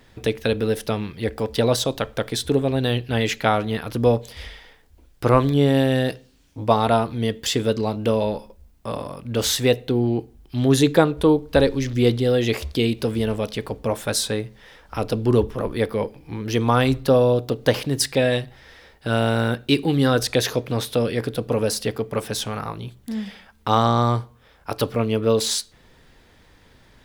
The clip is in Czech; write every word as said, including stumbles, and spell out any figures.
Ty, které byly v tom jako těleso, tak taky studovali na ješkárně a to bylo pro mě, Bára mě přivedla do, do světu muzikantů, které už věděli, že chtějí to věnovat jako profesi a to budou, pro, jako, že mají to, to technické uh, i umělecké schopnost to, jako to provést jako profesionální. Hmm. A, a to pro mě byl